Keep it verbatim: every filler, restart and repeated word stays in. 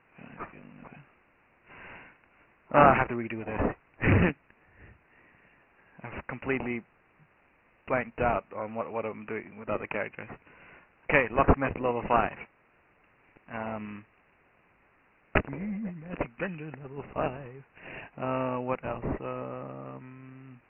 Uh, I have to redo this. I've completely blanked out on what what I'm doing with other characters. Okay, Locksmith level five. Um, Magic Dungeon level five. Uh, what else? Um,